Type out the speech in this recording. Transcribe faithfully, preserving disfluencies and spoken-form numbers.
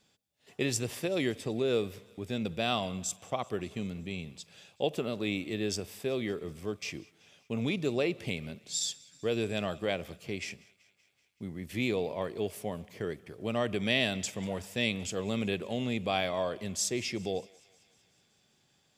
It is the failure to live within the bounds proper to human beings. Ultimately, it is a failure of virtue. When we delay payments rather than our gratification, we reveal our ill-formed character. When our demands for more things are limited only by our insatiable